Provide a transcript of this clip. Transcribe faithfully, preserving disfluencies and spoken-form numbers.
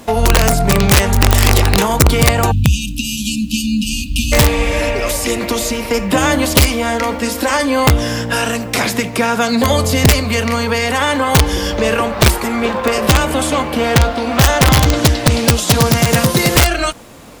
Pulas mi mente, ya no quiero. Lo siento si hice daño, es que ya no te extraño. Arrancaste cada noche de invierno y verano. Me rompiste en mil pedazos, no quiero tu mano. Mi ilusión era